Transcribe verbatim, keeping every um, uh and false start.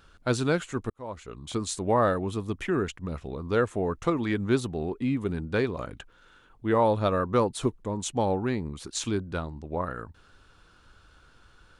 As an extra precaution, since the wire was of the purest metal and therefore totally invisible even in daylight, we all had our belts hooked on small rings that slid down the wire.